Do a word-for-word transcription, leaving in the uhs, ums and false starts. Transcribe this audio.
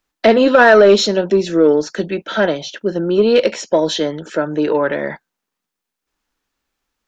Any violation of these rules could be punished with immediate expulsion from the Order.